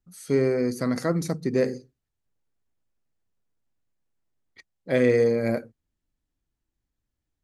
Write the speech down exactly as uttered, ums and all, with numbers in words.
في سنة خمسة ابتدائي. آه